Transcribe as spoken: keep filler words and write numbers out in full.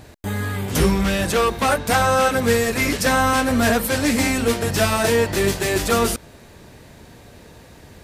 झूमे जो पठान मेरी जान महफिल ही लुट जाए, दे दे जो